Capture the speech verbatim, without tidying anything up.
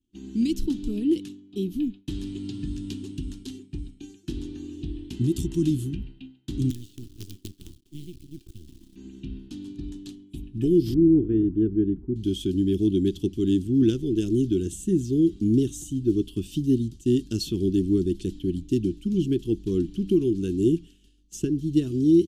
Métropole et vous. Métropole et vous, une émission présentée par Éric Duprin. Bonjour et bienvenue à l'écoute de ce numéro de Métropole et vous, l'avant-dernier de la saison. Merci de votre fidélité à ce rendez-vous avec l'actualité de Toulouse Métropole tout au long de l'année. Samedi dernier,